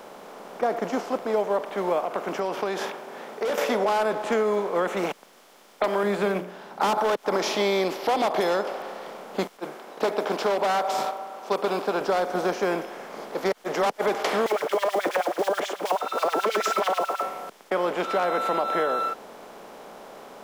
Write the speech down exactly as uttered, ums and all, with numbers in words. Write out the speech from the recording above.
Guy, could you flip me over up to uh, upper controls, please? If he wanted to, or if he had, for some reason, operate the machine from up here, he could take the control box, flip it into the drive position. If you had to drive it through a doorway that works small, uh, really small, you'll be able to just drive it from up here.